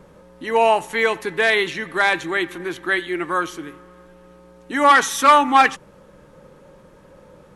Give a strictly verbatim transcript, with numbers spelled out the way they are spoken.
you all feel today as you graduate from this great university. You are so much